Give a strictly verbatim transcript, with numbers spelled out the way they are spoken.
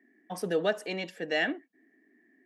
also the what's in it for them.